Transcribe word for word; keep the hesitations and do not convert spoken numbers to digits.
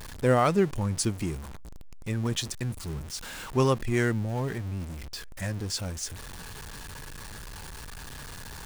There are other points of view in which its influence will appear more immediate and decisive.